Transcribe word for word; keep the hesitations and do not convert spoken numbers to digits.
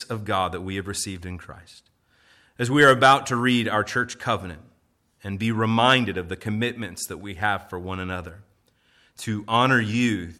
of God that we have received in Christ. As we are about to read our church covenant and be reminded of the commitments that we have for one another, to honor you